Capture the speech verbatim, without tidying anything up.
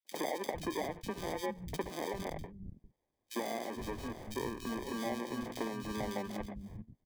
klar, was auch gesagt habe, total erlaubt. Ja, also das ist äh, eine enorme Umstellung, die man dann hat.